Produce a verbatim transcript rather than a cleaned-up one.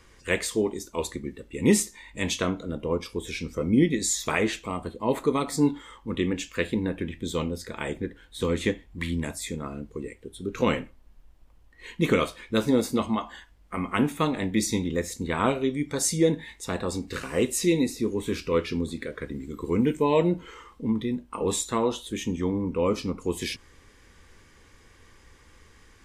Rexroth ist ausgebildeter Pianist, er entstammt einer deutsch-russischen Familie, ist zweisprachig aufgewachsen und dementsprechend natürlich besonders geeignet, solche binationalen Projekte zu betreuen. Nikolaus, lassen wir uns nochmal am Anfang ein bisschen die letzten Jahre Revue passieren. zweitausenddreizehn ist die Russisch-Deutsche Musikakademie gegründet worden, um den Austausch zwischen jungen deutschen und russischen